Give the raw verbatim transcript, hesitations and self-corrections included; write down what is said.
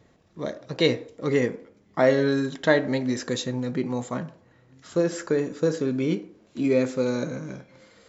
what okay okay I'll try to make this question a bit more fun first que~ first will be you have a